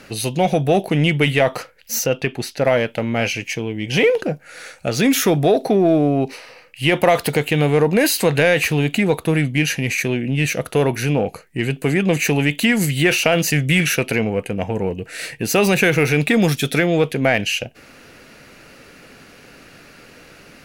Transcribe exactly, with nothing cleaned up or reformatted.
З одного боку, ніби як це, типу, стирає там межі чоловік-жінка, а з іншого боку, є практика кіновиробництва, де чоловіків-акторів більше, ніж, чоловік, ніж акторок-жінок. І, відповідно, в чоловіків є шансів більше отримувати нагороду. І це означає, що жінки можуть отримувати менше.